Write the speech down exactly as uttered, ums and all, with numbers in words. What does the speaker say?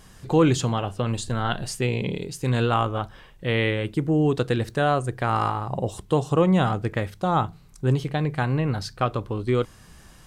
Κόλλησε ο μαραθώνιος στην, στη, στην Ελλάδα, ε, εκεί που τα τελευταία δεκαοκτώ χρόνια, δεκαεπτά, δεν είχε κάνει κανένας κάτω από δύο ώρες.